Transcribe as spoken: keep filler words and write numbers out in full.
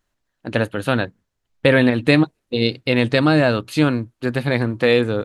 ante las personas. Pero en el tema, eh, en el tema de adopción, yo te pregunté eso,